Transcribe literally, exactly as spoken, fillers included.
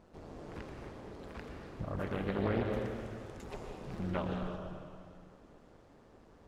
Are they gonna get away? No.